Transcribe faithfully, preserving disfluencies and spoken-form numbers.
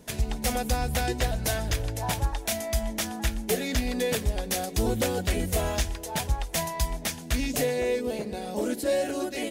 Kama sasa jana Iribine nyana Kudo kifa D J wena Uruteru